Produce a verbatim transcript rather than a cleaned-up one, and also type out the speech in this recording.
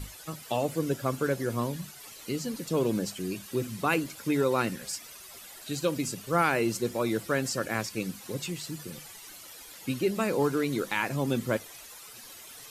all from the comfort of your home, isn't a total mystery with Byte clear aligners. Just don't be surprised if all your friends start asking, what's your secret? Begin by ordering your at-home impression.